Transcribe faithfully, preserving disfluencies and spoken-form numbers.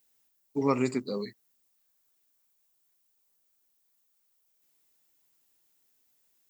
اوفر ريتد قوي.